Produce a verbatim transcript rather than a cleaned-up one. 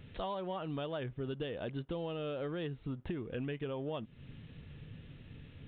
That's all I want in my life for the day. I just don't want to erase the two and make it a one.